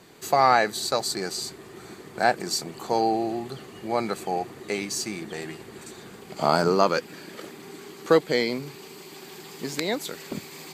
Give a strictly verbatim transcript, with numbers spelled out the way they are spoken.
five Celsius. That is some cold, wonderful A C, baby. I love it. Propane is the answer.